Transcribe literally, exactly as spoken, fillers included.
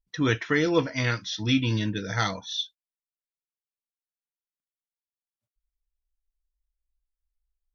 to a trail of ants leading into the house.